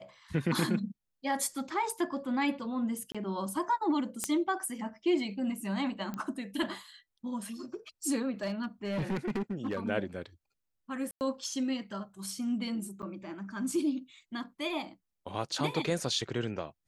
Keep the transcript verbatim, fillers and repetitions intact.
いや、ちょっと大したことないと思うんですけど、遡ると心拍数ひゃくきゅうじゅういくんですよねみたいなこと言ったら、もうひゃくきゅうじゅうみたいになって、いや、なるなる。パルスオキシメーターと心電図とみたいな感じになって、あ、ちゃんと検査してくれるんだ。